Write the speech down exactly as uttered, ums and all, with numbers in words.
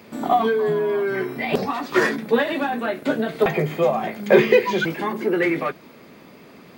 Oh, uh, plastering. Ladybug's like putting up the... I can fly. Just, you can't see the ladybug.